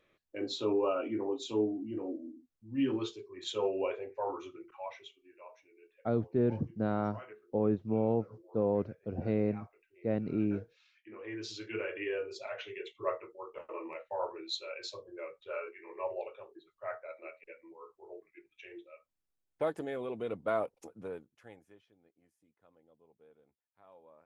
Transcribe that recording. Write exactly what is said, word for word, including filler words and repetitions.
And so, uh, you know, so, you know, realistically, so I think farmers have been cautious with the adoption of new technology. Na oes mob dod er hen gen e. You know, hey, this is a good idea. This actually gets productive work done on my farm is uh, is something that uh, you know not a lot of companies have cracked that nut yet, and we're we're hoping to be able to change that. Talk to me a little bit about the transition that you see coming a little bit, and how uh,